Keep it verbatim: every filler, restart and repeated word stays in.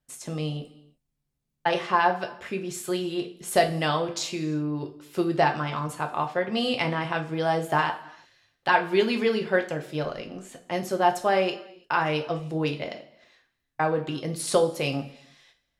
To me, I have previously said no to food that my aunts have offered me, and I have realized that that really, really hurt their feelings. And so that's why I avoid it. I would be insulting